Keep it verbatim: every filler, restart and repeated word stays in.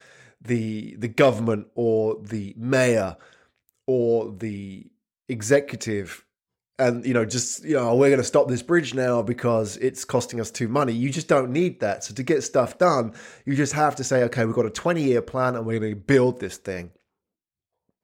the the government or the mayor or the executive, and, you know, just, you know, we're going to stop this bridge now because it's costing us too money. You just don't need that. So to get stuff done, you just have to say, okay, we've got a twenty-year plan and we're going to build this thing.